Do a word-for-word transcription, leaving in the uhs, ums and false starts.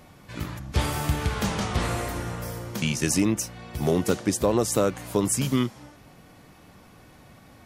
Diese sind Montag bis Donnerstag von sieben